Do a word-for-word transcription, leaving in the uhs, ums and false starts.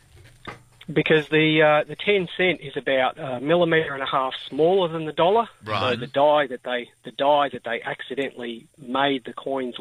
Because the uh, the ten cent is about a millimetre and a half smaller than the dollar. Right. So the die that they the die that they accidentally made the coins